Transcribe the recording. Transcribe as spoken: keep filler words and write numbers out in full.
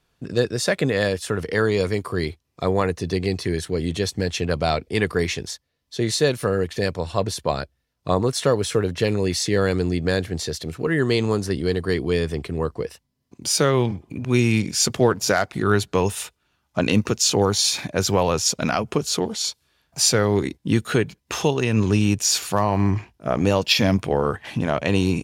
The, the second uh, sort of area of inquiry I wanted to dig into is what you just mentioned about integrations. So you said, for example, HubSpot. Um, let's start with sort of generally C R M and lead management systems. What are your main ones that you integrate with and can work with? So we support Zapier as both an input source as well as an output source. So you could pull in leads from uh, MailChimp or, you know, any